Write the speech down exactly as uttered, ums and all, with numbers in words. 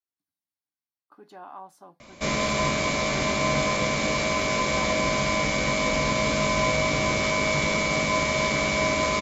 Kuja also produced